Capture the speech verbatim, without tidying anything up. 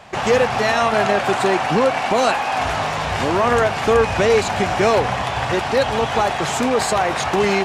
Get it down, and if it's a good bunt, the runner at third base can go. It didn't look like the suicide squeeze.